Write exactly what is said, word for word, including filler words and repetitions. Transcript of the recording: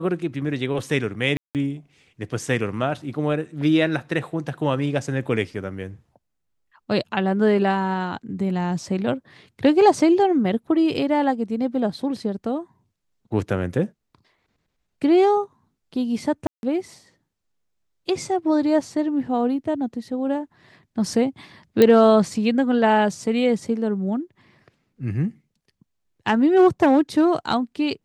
acuerdo que primero llegó Sailor Mercury, después Sailor Mars, y como era- vivían las tres juntas como amigas en el colegio también. Oye, hablando de la, de la Sailor, creo que la Sailor Mercury era la que tiene pelo azul, ¿cierto? Justamente. Creo que quizás tal vez esa podría ser mi favorita, no estoy segura, no sé. Pero siguiendo con la serie de Sailor Moon, Ujú. a mí me gusta mucho, aunque